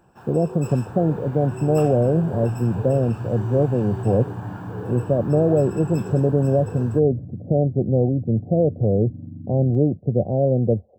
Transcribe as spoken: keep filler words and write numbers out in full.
The Russian complaint against Norway, as the Barents Observer reports, is that Norway isn't permitting Russian goods to transit Norwegian territory en route to the island of